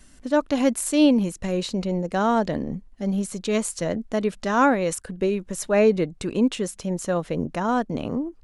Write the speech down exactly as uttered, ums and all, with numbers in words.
The doctor had seen his patient in the garden, and he suggested that if Darius could be persuaded to interest himself in gardening,